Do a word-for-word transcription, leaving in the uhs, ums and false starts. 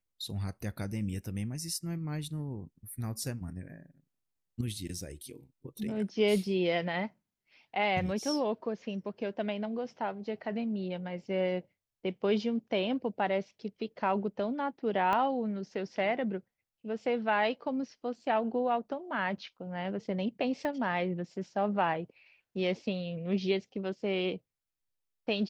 Sou um rato de academia também, mas isso não é mais no, no final de semana, é nos dias aí que eu vou No treinar. dia a dia, né? É muito Isso. louco, assim, porque eu também não gostava de academia, mas é, depois de um tempo parece que fica algo tão natural no seu cérebro que você vai como se fosse algo automático, né? Você nem pensa mais, você só vai. E assim, nos dias que você tem